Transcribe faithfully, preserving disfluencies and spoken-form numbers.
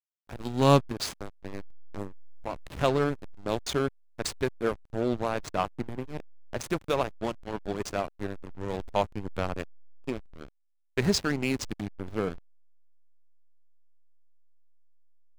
I love this stuff, man. Um, while Keller and Meltzer have spent their whole lives documenting it, I still feel like one more voice out here in the world talking about it. The history needs to be preserved.